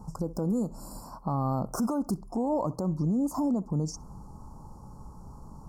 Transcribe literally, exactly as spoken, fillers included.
그랬더니 어, 그걸 듣고 어떤 분이 사연을 보내주